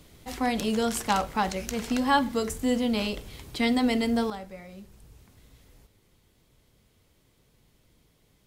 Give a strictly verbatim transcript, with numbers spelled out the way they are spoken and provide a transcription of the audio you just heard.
For an Eagle Scout project, if you have books to donate, turn them in in the library.